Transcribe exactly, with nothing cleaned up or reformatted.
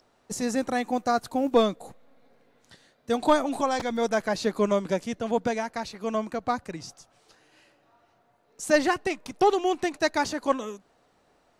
precisa entrar em contato com o banco. Tem um, um colega meu da Caixa Econômica aqui, então vou pegar a Caixa Econômica para Cristo. Você já tem, todo mundo tem que ter Caixa Econômica.